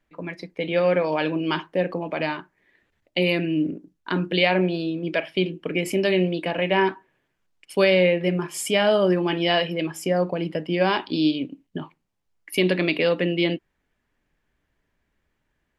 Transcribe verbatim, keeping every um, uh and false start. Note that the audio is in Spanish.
comercio exterior o algún máster como para eh, ampliar mi, mi perfil, porque siento que en mi carrera fue demasiado de humanidades y demasiado cualitativa y no, siento que me quedó pendiente.